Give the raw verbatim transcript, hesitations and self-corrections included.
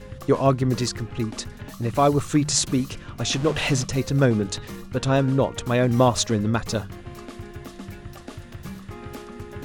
Your argument is complete, and if I were free to speak, I should not hesitate a moment, but I am not my own master in the matter.